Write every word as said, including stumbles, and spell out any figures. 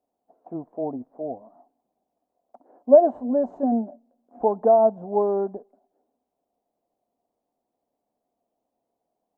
through forty-four. Let us listen for God's word